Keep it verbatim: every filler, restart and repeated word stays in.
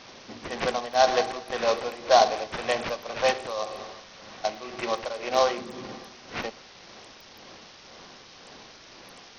sento nominarle tutte le autorità dell'eccellenza prefetto all'ultimo tra di noi.